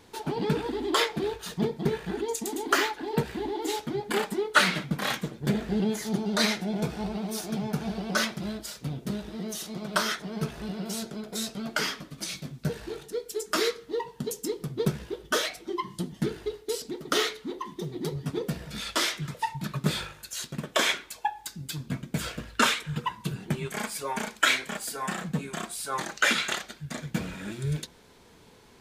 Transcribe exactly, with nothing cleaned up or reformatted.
Song, new song, new song.